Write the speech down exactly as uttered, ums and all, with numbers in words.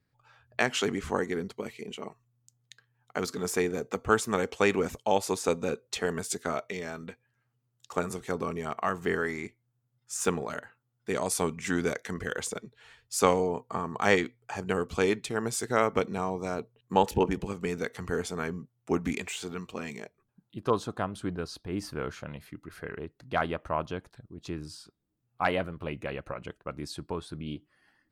actually, before I get into Black Angel, I was going to say that the person that I played with also said that Terra Mystica and Clans of Caledonia are very similar. They also drew that comparison. So um, I have never played Terra Mystica, but now that multiple people have made that comparison, I would be interested in playing it. It also comes with the space version, if you prefer it, Gaia Project, which is, I haven't played Gaia Project, but it's supposed to be